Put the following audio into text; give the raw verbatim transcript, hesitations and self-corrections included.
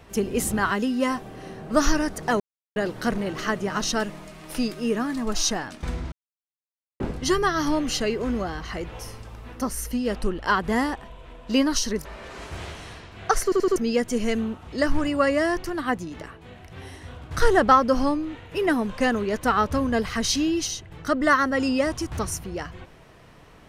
الإسماعيلية ظهرت أوائل القرن الحادي عشر في إيران والشام. جمعهم شيء واحد: تصفية الأعداء لنشر الذكر. أصل تسميتهم له روايات عديدة. قال بعضهم إنهم كانوا يتعاطون الحشيش قبل عمليات التصفية،